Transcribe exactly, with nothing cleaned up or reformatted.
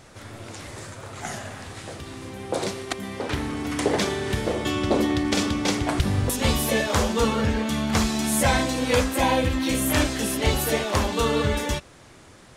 Kısmetse olur, sen yeter ki sen kısmetse olur.